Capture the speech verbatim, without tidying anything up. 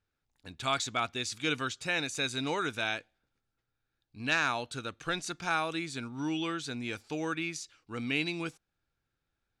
and talks about this. If you go to verse ten, it says, in order that now to the principalities and rulers and the authorities remaining with